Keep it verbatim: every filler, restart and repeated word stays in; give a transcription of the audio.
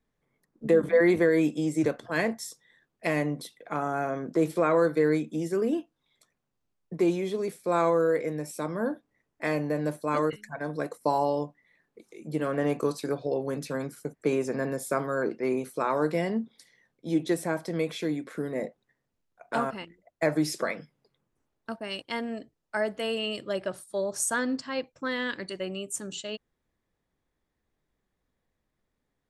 They're very, very easy to plant, and um, they flower very easily. They usually flower in the summer, and then the flowers Okay. kind of like fall, you know, and then it goes through the whole wintering f- phase, and then the summer they flower again. You just have to make sure you prune it uh, Okay. every spring. Okay. And are they like a full sun type plant or do they need some shade?